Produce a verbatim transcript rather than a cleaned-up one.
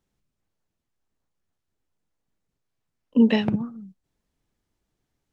Ben moi,